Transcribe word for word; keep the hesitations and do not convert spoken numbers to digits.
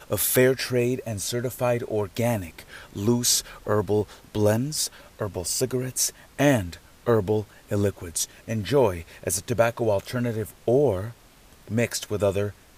of fair trade and certified organic loose herbal blends, herbal cigarettes, and herbal liquids. Enjoy as a tobacco alternative or mixed with other